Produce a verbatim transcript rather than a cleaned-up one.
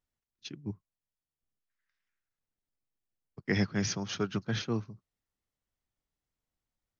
Tipo, porque reconheceu um choro de um cachorro.